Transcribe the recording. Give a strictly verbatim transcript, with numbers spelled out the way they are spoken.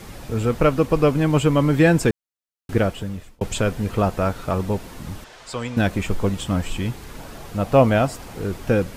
że prawdopodobnie może mamy więcej graczy niż w poprzednich latach, albo są inne jakieś okoliczności. Natomiast te